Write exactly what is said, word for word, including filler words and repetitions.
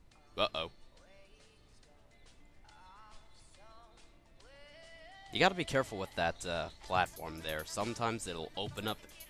Uh-oh. You gotta be careful with that uh, platform there. Sometimes it'll open up